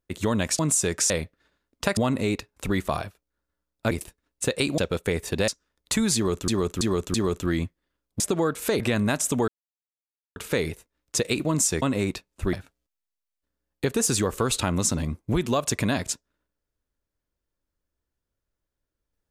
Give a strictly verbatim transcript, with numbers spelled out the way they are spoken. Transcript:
your next one six A. Text one eight three five. Faith to eight step of faith today. two zero three zero three zero three zero three. What's the word faith? Again, that's the word faith to eight one six one eight three five. If this is your first time listening, we'd love to connect.